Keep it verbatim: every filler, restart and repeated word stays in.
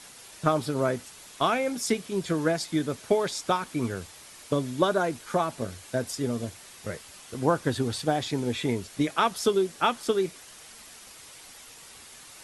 Thompson writes, I am seeking to rescue the poor stockinger, the Luddite cropper. That's, you know, the, right. the workers who are smashing the machines. The obsolete, obsolete